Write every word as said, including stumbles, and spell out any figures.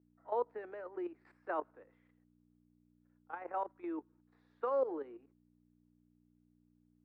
ultimately selfish. I help you solely